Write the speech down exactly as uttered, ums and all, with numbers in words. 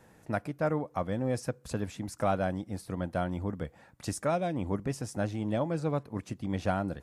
na kytaru a věnuje se především skládání instrumentální hudby. Při skládání hudby se snaží neomezovat určitými žánry.